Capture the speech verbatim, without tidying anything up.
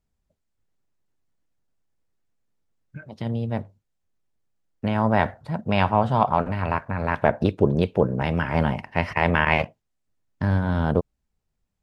อาจจะมีแบบแนวแบบถ้าแมวเขาชอบเอาน่ารักน่ารักแบบญี่ปุ่นญี่ปุ่นไม้ไม้หน่อยอะคล้ายๆไม้เออ